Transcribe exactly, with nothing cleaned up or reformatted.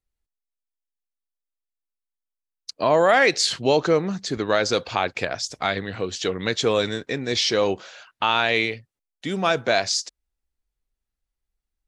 All right. Welcome to the Rise Up Podcast. I am your host, Jonah Mitchell. And in, in this show, I do my best